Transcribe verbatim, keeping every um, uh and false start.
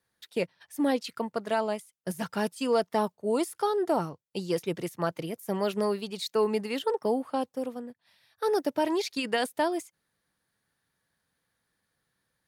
с мальчиком подралась. Закатила такой скандал. Если присмотреться, можно увидеть, что у медвежонка ухо оторвано. Оно-то парнишке и досталось.